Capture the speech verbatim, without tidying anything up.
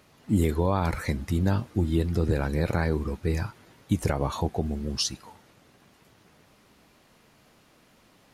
Llegó a Argentina huyendo de la Guerra Europea y trabajó como músico.